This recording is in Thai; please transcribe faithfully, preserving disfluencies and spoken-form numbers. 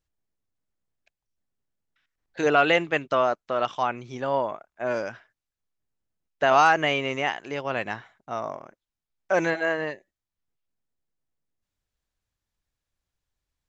คือเราเล่นเป็นตัวตัวละครฮีโร่เออแต่ว่าในในเนี้ยเรียกว่าอะไรนะเออเออนั่นนั่น